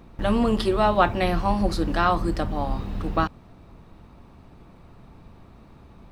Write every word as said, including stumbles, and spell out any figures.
แล้วมึงคิดว่าวัดในห้องหกศูนย์เก้าคือจะพอถูกปะ